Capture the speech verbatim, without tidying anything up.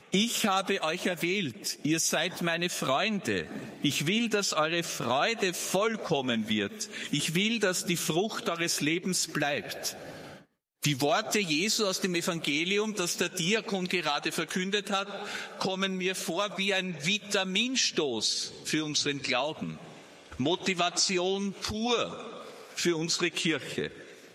Ich habe euch erwählt, ihr seid meine Freunde. Ich will, dass eure Freude vollkommen wird. Ich will, dass die Frucht eures Lebens bleibt. Die Worte Jesu aus dem Evangelium, das der Diakon gerade verkündet hat, kommen mir vor wie ein Vitaminstoß für unseren Glauben. Motivation pur für unsere Kirche.